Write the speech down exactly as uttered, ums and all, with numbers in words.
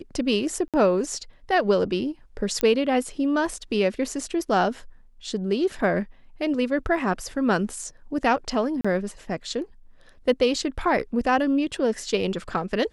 to be supposed that Willoughby, persuaded as he must be of your sister's love, should leave her, and leave her perhaps for months, without telling her of his affection, that they should part without a mutual exchange of confidence,